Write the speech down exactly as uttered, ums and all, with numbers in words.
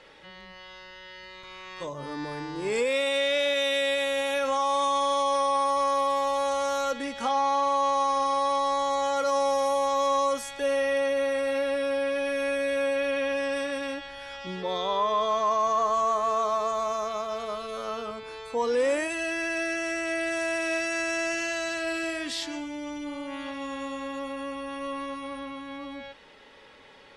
कर्मण्येवाधिकारोऽस्ते मा फलेषु